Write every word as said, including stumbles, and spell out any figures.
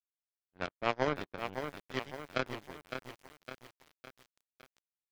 La parole est à Monsieur Éric Adoré.